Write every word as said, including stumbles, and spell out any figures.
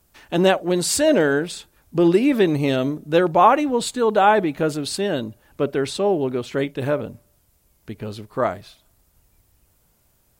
And that when sinners believe in him, their body will still die because of sin, but their soul will go straight to heaven because of Christ.